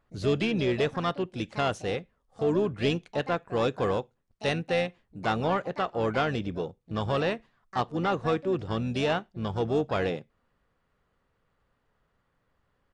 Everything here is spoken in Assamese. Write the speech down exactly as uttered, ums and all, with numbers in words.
যদি নিৰ্দেশনাটোত লিখা আছে সৰু ড্ৰিংক এটা ক্ৰয় কৰক তেন্তে ডাঙৰ এটা অৰ্ডাৰ নিদিব নহলে আপোনাক হয়তো ধন দিয়া নহবও পাৰে